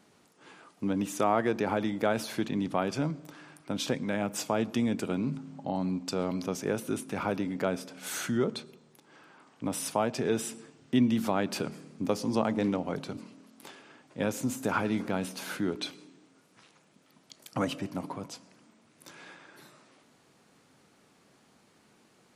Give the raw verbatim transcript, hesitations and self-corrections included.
Und wenn ich sage, der Heilige Geist führt in die Weite, dann stecken da ja zwei Dinge drin. Und ähm, das erste ist, der Heilige Geist führt. Und das zweite ist, in die Weite. Und das ist unsere Agenda heute. Erstens, der Heilige Geist führt. Aber ich bete noch kurz.